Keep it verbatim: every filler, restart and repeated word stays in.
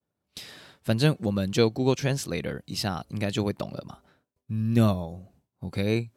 反正我们就 Google Translator 一下，应该就会懂了嘛。No，OK，、okay?